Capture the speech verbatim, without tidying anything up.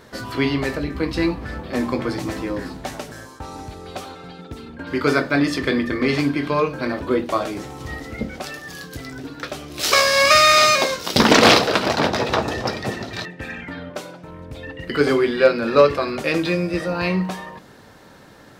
three D metallic printing and composite materials. Because at Nallis you can meet amazing people and have great parties. Because you will learn a lot on engine design,